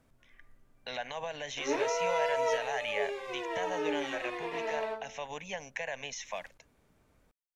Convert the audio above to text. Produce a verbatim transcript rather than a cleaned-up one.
La nova legislació aranzelària, dictada durant la República, afavoria encara més fort.